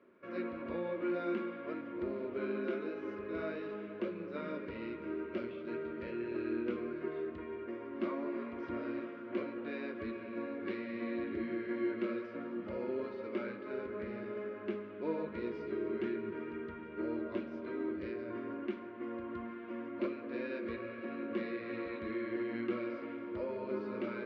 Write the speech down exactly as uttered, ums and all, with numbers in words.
Denn Oberland und Obel, alles gleich, unser Weg leuchtet hell durch Raum und Zeit, und der Wind weht übers große weite Meer. Wo gehst du hin? Wo kommst du her? Und der Wind weht übers große weite Meer.